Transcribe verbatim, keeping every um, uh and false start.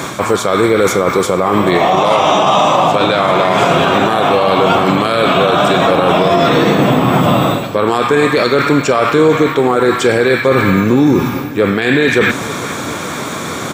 और फिर सादिक़ अलैहिस्सलाम भी अल्लाह सल्ले अला मुहम्मद व आले मुहम्मद वअज्जिल फरजहम। फरमाते हैं कि अगर तुम चाहते हो कि तुम्हारे चेहरे पर नूर, या मैंने जब